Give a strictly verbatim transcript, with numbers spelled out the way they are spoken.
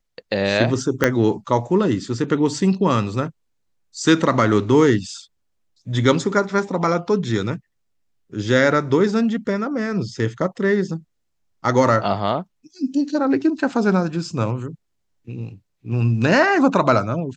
Se É, você pegou, calcula aí, se você pegou cinco anos, né? Você trabalhou dois, digamos que o cara tivesse trabalhado todo dia, né? Já era dois anos de pena a menos, você ia ficar três, né? Agora, aham. tem cara ali que não quer fazer nada disso, não, viu? Não, não, nem vou trabalhar, não.